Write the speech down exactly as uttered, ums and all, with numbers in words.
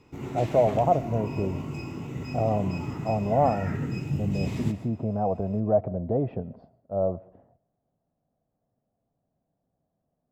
I saw a lot of nurses um, online when the C D C came out with their new recommendations of